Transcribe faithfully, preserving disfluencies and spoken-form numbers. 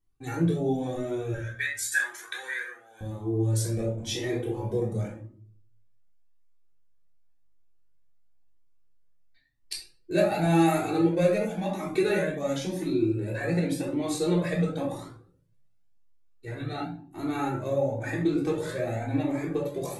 عنده آه، بيتزا وفطاير و- وسندوتشات وهمبرجر. لا، انا انا لما باجي اروح مطعم كده يعني بشوف ال- الحاجات اللي بيستخدموها، اصل انا بحب الطبخ. يعني انا انا اه بحب الطبخ، يعني انا بحب اطبخ